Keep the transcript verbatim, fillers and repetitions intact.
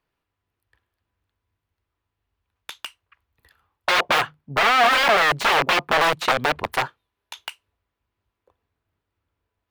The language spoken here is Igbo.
Ọkpa bụ ahụhụ a na-eji agwa pụrụ iche emepụta.